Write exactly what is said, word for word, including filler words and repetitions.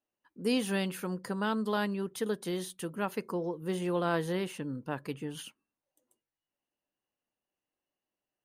These range from command line utilities to graphical visualization packages.